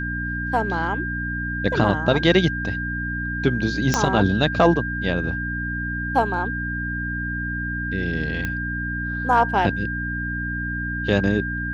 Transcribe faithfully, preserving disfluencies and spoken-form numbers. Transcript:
Tamam. E kanatlar Tamam. geri gitti. Dümdüz insan Tamam. haline kaldın yerde. Tamam. Ee, Ne yapardın? hani yani